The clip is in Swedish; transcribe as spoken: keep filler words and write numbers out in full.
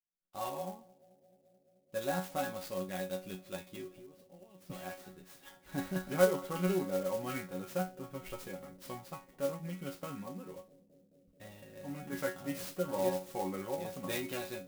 Oh, the last time I saw a guy that looked like you, he was also after this. Det hade också varit roligare om man inte hade sett den första scenen. Som sagt, det var mycket mer spännande då. Eh, om man inte exakt visste vad Foller var. Yes, för något. Den kanske,